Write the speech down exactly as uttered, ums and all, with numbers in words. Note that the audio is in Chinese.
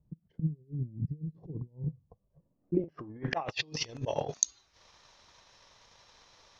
称为五间错庄，隶属于大邱田堡。